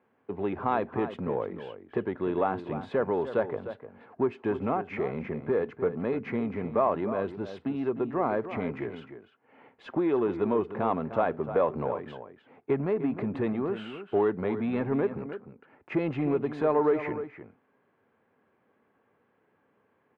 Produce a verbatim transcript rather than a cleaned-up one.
high-pitched noise, typically lasting several seconds, which does not change in pitch but may change in volume as the speed of the drive changes. Squeal is the most common type of belt noise. It may be continuous or it may be intermittent, changing with acceleration.